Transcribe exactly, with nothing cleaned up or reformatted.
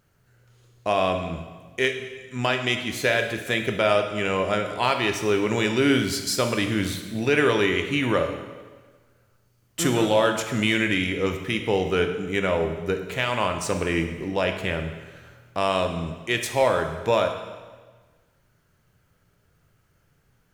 Um, it might make you sad to think about, you know, obviously when we lose somebody who's literally a hero to mm-hmm. a large community of people that, you know, that count on somebody like him, um, it's hard, but